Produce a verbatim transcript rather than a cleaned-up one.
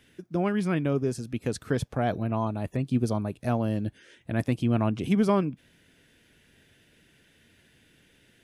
The only reason I know this is because Chris Pratt went on. I think he was on like Ellen, and I think he went on. He was on.